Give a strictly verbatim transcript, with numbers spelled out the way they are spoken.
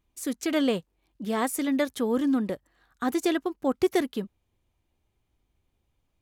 സ്വിച്ചിടല്ലേ. Gas cylinder ചോരുന്നുണ്ട്, അത് ചെലപ്പം പൊട്ടിത്തെറിക്കും.